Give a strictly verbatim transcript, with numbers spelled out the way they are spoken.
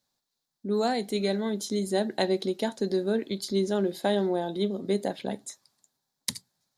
Lua est également utilisable avec les cartes de vol utilisant le firmware libre Betaflight.